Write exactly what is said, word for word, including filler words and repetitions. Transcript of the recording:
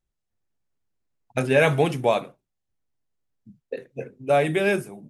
Mas ele era bom de bola. Daí, beleza.